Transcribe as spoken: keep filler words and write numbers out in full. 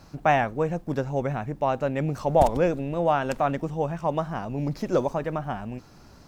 แปลกเว้ยถ้ากูจะโทรไปหาพี่ปอยตอนนี้มึงเขาบอกเลิกมึงเมื่อวานแล้วตอนนี้กูโทรให้เขามาหามึงมึงคิดเหรอว่าเขาจะมาหามึง